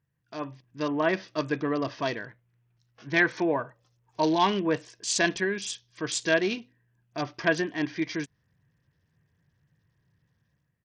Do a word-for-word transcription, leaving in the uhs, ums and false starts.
of the life of the guerrilla fighter. Therefore, along with centers for study of present and future